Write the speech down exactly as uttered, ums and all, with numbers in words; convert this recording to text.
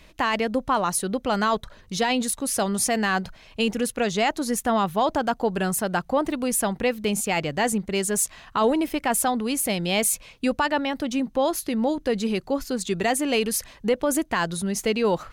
do Palácio do Planalto, já em discussão no Senado. Entre os projetos estão a volta da cobrança da contribuição previdenciária das empresas, a unificação do I C M S e o pagamento de imposto e multa de recursos de brasileiros depositados no exterior.